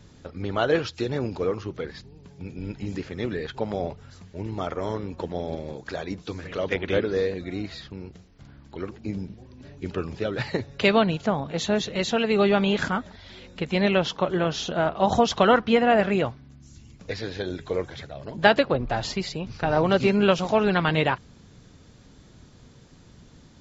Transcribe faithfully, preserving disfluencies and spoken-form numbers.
Mi madre tiene un color súper indefinible, es como un marrón como clarito mezclado con verde, gris, un color in, impronunciable. Qué bonito, eso es, eso le digo yo a mi hija, que tiene los, los uh, ojos color piedra de río. Ese es el color que ha sacado, ¿no? Date cuenta, sí, sí, cada uno tiene los ojos de una manera.